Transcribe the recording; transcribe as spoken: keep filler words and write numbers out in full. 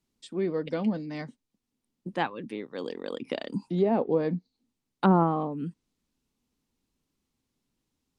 we were going there. That would be really, really good. Yeah, it would. Um,